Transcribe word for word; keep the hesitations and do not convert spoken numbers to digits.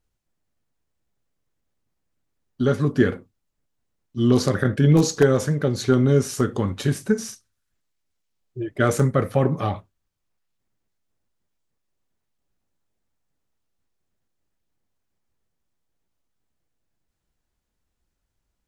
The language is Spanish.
Les Luthier, los argentinos que hacen canciones eh, con chistes y que hacen perform... Ah,